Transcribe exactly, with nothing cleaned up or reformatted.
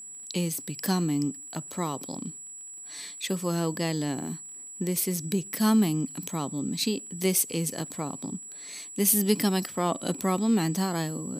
is becoming a problem. شوفوا هاو قال this is becoming a problem ماشي this is a problem. this is becoming a problem معناتها راهو